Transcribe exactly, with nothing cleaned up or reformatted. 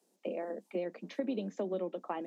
they're they're contributing so little to climate